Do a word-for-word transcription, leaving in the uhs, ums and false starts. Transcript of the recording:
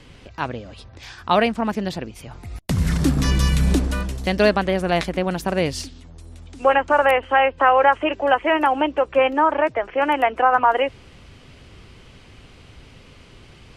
abre hoy. Ahora información de servicio. Centro de pantallas de la D G T, buenas tardes. Buenas tardes. A esta hora, circulación en aumento, que no retención en la entrada a Madrid.